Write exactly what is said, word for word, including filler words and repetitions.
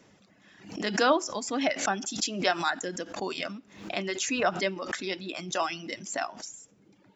The girls also had fun teaching their mother the poem, and the three of them were clearly enjoying themselves.